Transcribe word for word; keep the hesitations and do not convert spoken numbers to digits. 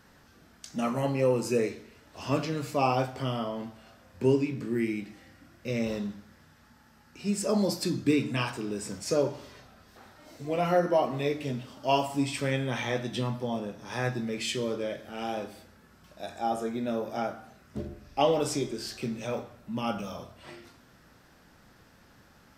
Now, Romeo is a one hundred five pound bully breed, and he's almost too big not to listen. So when I heard about Nick and off-leash training, I had to jump on it. I had to make sure that I've, I was like, you know, I, I want to see if this can help my dog.